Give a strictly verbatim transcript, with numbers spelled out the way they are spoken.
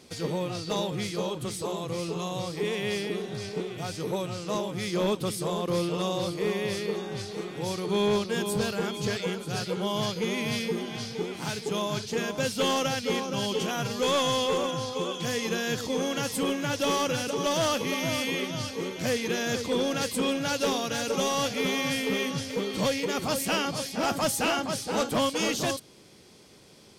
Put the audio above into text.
وجه الله یتصار الله وجه الله یتصار الله قربونت برم که اینقدر ماهی هر جا که بذارن این نوکر رو غیر خونتون نداره راهی غیر خونتون نداره راهی توی نفسم نفسم با تو میشه